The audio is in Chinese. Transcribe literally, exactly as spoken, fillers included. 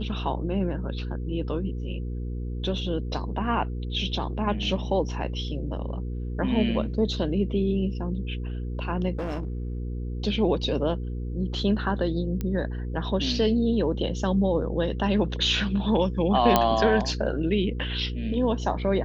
就是好妹妹和陈丽都已经就是长大，是长大之嗯后才听的了。然后我嗯对陈丽第一印象就是她那个，就是我觉得你听她的音乐，然后声嗯，音有点像莫文蔚，但又不是莫文蔚的，就是哦，陈丽。因为嗯我小时候也